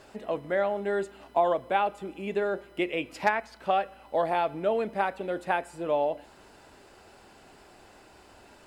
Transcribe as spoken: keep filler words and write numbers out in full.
of Marylanders are about to either get a tax cut or have no impact on their taxes at all.